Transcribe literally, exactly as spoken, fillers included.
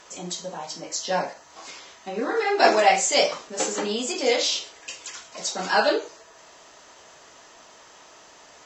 into the Vitamix jug. Now you remember what I said. This is an easy dish. It's from oven